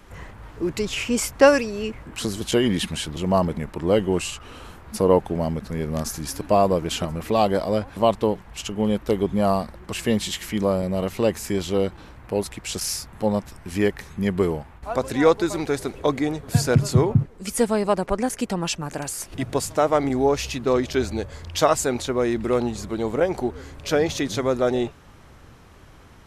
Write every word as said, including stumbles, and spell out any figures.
uczyć historii. Przyzwyczailiśmy się, że mamy niepodległość. Co roku mamy ten jedenastego listopada, wieszamy flagę, ale warto szczególnie tego dnia poświęcić chwilę na refleksję, że Polski przez ponad wiek nie było. Patriotyzm to jest ten ogień w sercu. Wicewojewoda podlaski Tomasz Madras. I postawa miłości do ojczyzny. Czasem trzeba jej bronić z bronią w ręku, częściej trzeba dla niej